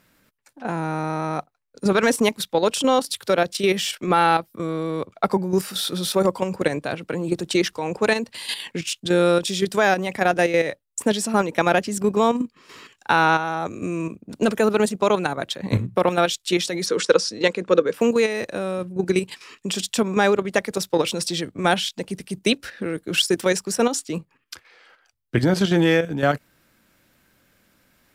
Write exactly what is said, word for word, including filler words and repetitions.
A zoberme si nejakú spoločnosť, ktorá tiež má uh, ako Google svojho konkurenta, že pre nich je to tiež konkurent. Č- čiže tvoja nejaká rada je, snaží sa hlavne kamaráti s Googlom a um, napríklad zoberme si porovnávače. Mm. Porovnávač tiež takisto už teraz v nejakej podobe funguje uh, v Google. Čo, čo majú robiť takéto spoločnosti? Že máš nejaký taký tip, že už si tvoje skúsenosti? Priznám sa, že nie nejak